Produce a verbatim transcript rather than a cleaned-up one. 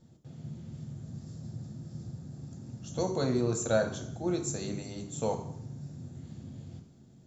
что появилось раньше курица или яйцо